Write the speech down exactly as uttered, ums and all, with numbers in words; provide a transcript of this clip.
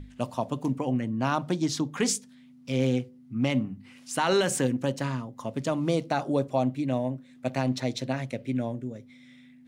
เราขอบพระคุณพระองค์ในนามพระเยซูคริสต์เอเมนสรรเสริญพระเจ้าขอพระเจ้าเมตตาอวยพรพี่น้องประทานชัยชนะให้แก่พี่น้องด้วย